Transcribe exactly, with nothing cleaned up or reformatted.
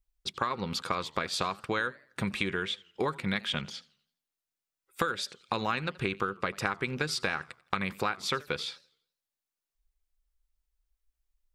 problems caused by software, computers, or connections. First, align the paper by tapping the stack on a flat surface.